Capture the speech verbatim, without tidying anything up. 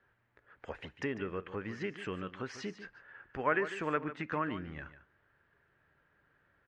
Profitez de votre visite sur notre site pour aller sur la boutique en ligne.